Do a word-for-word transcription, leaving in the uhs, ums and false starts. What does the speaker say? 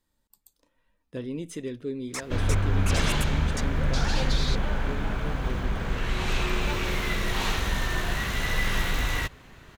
Dagli inizi del duemila la sua attività si comincia a